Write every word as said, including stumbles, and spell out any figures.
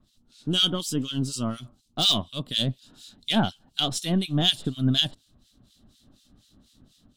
No, don't Sigler and Cesaro. Oh, okay. Yeah, outstanding match, because when the match...